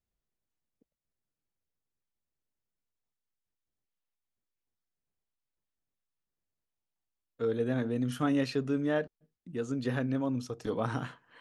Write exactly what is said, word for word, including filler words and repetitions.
Öyle deme. Benim şu an yaşadığım yer yazın cehennemi anımsatıyor bana.